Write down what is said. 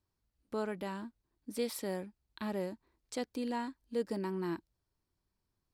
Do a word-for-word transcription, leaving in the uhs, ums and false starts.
बड़'दा, जेसर आरो चटिला लोगो नांना।